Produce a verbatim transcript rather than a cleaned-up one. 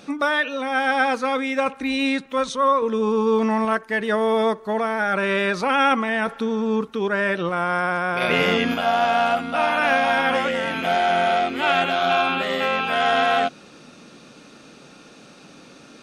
Bella sa vita triste e solo, non la quería colare, sa me a torturella.